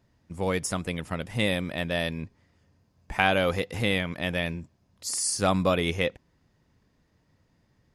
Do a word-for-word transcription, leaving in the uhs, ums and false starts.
void something in front of him, and then Pato hit him, and then somebody hit